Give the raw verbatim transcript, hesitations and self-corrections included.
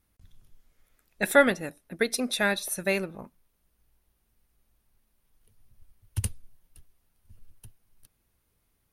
Affirmative. A breaching charge is available.